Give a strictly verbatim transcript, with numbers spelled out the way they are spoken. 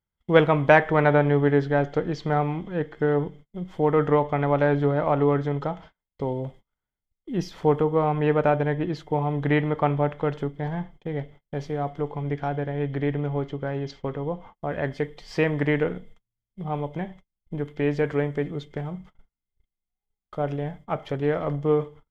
Welcome back to another new videos guys. तो इसमें हम एक फ़ोटो ड्रॉ करने वाला है जो है अल्लू अर्जुन का। तो इस फ़ोटो को हम ये बता दे रहे हैं कि इसको हम ग्रिड में कन्वर्ट कर चुके हैं। ठीक है, जैसे आप लोग को हम दिखा दे रहे हैं ग्रिड में हो चुका है इस फ़ोटो को, और एग्जैक्ट सेम ग्रिड हम अपने जो पेज है ड्राइंग पेज उस पर हम कर लिए। अब चलिए अब